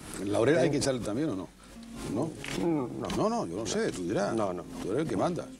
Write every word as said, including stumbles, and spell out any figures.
¿Laurel hay que echarle también o no? ¿No? No, no, no yo no sé, tú dirás. No, no. Tú eres el que mandas.